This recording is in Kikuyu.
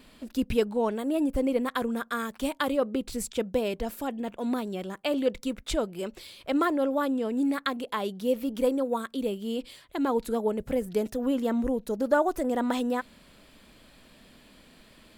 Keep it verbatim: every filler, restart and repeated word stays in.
Kipyegon nĩ anyitanire na aruna ake ario Beatrice Chebet, Ferdinand Omanyala, Eliud Kipchoge, Emmanuel Wanyonyi na angĩ aingĩ thingira-inĩ wa iregi na magũtugagwo ni President William Ruto thutha wa gũteng'era mahenya